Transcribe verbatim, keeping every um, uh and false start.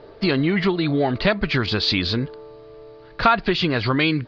the unusually warm temperatures this season, cod fishing has remained